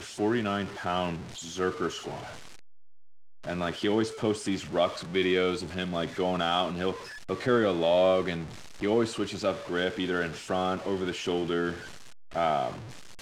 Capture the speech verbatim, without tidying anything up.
forty-nine pound Zerker squat. And like he always posts these rucks videos of him like going out, and he'll he'll carry a log, and he always switches up grip either in front, over the shoulder. Um,